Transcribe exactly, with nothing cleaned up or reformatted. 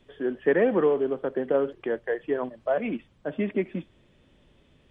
el cerebro de los atentados que acaecieron en París. Así es que existe